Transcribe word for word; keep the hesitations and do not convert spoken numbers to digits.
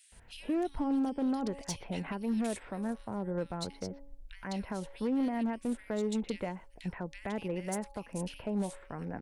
Hereupon Mother nodded at him, having heard from her father about it, and how three men had been frozen to death, and how badly their stockings came off from them.